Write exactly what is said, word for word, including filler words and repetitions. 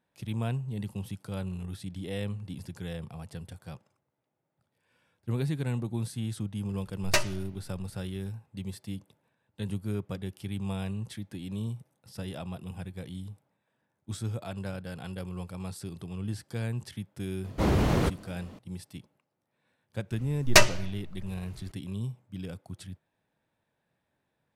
kiriman yang dikongsikan menerusi D M di Instagram Amacam Cakap. Terima kasih kerana berkongsi, sudi meluangkan masa bersama saya di Mistik, dan juga pada kiriman cerita ini. Saya amat menghargai usaha anda dan anda meluangkan masa untuk menuliskan cerita yang dikongsikan di Mistik. Katanya dia dapat relate dengan cerita ini bila aku cerita.